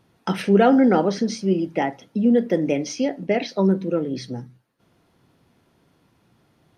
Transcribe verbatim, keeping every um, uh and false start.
Aflorar una nova sensibilitat i una tendència vers el naturalisme.